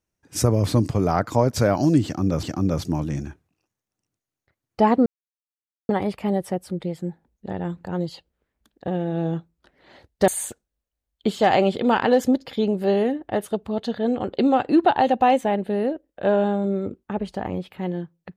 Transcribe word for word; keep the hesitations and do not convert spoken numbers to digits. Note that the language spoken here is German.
Ist aber auf so einem Polarkreuzer ja auch nicht anders, anders, Marlene. Da hat man eigentlich keine Zeit zum Lesen. Leider gar nicht. Äh, dass ich ja eigentlich immer alles mitkriegen will als Reporterin und immer überall dabei sein will, ähm, habe ich da eigentlich keine